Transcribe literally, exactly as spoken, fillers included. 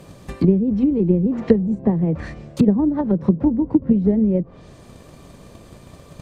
Les ridules et les rides peuvent disparaître. Il rendra votre peau beaucoup plus jeune et être